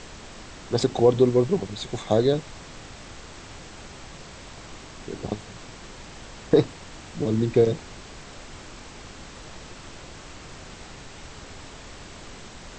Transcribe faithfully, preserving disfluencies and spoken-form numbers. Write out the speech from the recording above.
الناس الكبار دول برضه لما بيمسكوا في حاجة بيبقى- امال مين كده؟